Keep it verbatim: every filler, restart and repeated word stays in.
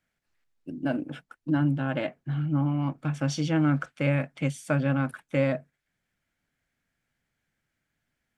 なん、ふくなんだあれ、あの、馬刺しじゃなくて、てっさじゃなくて